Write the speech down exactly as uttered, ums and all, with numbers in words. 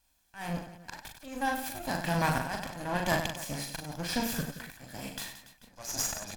Ein aktiver Fingerkamerad erläutert das historische Funkgerät. Was ist ein